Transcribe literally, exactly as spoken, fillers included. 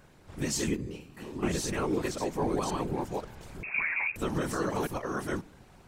This is unique. My snow is overwhelming. The river of Irvin.